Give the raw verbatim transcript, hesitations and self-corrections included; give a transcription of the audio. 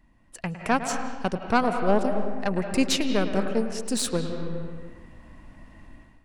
And Kat had a pan of water and were teaching their ducklings to swim.